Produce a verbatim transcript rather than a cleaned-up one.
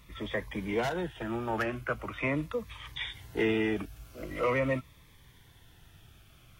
sus actividades en un noventa por ciento. Eh, obviamente